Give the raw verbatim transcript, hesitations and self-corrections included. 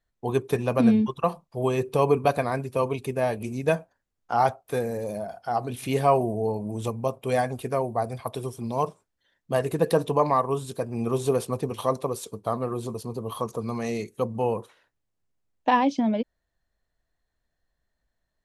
وجبت اللبن امم. البودرة والتوابل بقى. كان عندي توابل كده جديدة، قعدت آه، أعمل فيها و- وظبطته يعني كده، وبعدين حطيته في النار. بعد كده أكلته بقى مع الرز. كان رز بسمتي بالخلطة، بس كنت عامل رز بسمتي بالخلطة إنما إيه جبار. فعايشه انا ماليش